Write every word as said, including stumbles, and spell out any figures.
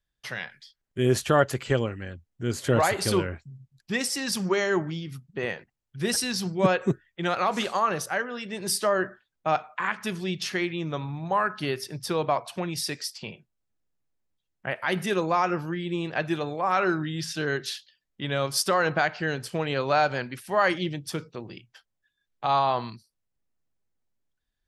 trend. This chart's a killer, man. This chart's right? a killer. So this is where we've been. This is what, you know, and I'll be honest, I really didn't start uh, actively trading the markets until about twenty sixteen. Right? I did a lot of reading. I did a lot of research, you know, starting back here in twenty eleven before I even took the leap. Um,